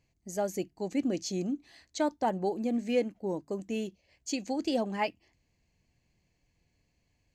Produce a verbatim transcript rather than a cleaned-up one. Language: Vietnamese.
do dịch Covid mười chín cho toàn bộ nhân viên của công ty, chị Vũ Thị Hồng Hạnh